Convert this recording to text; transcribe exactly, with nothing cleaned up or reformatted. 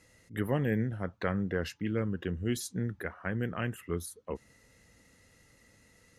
Gewonnen hat dann der Spieler mit dem höchsten geheimen Einfluss auf